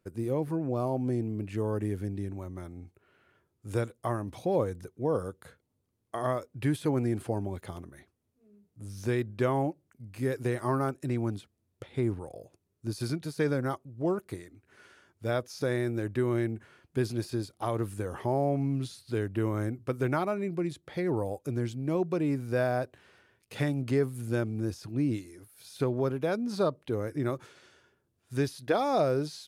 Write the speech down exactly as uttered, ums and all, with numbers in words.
the overwhelming majority of Indian women that are employed, that work, uh, do so in the informal economy. Mm. They don't get, they aren't on anyone's payroll. This isn't to say they're not working. That's saying they're doing businesses out of their homes. They're doing, but they're not on anybody's payroll, and there's nobody that can give them this leave. So what it ends up doing, you know, this does